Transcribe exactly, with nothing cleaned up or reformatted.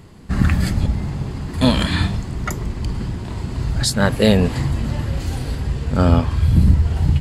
Hmm. Pas natin. Oh.